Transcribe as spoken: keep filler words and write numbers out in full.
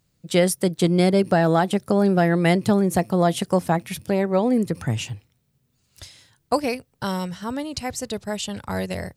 just the genetic, biological, environmental, and psychological factors play a role in depression. Okay. Um, how many types of depression are there?